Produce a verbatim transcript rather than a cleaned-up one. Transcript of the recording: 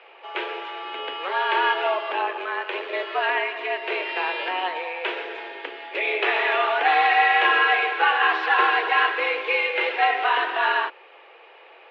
Μα άλλο πράγματι τρεπάει και τι χαλάει. Είναι ωραία η θάλασσα γιατί κινείται πάντα.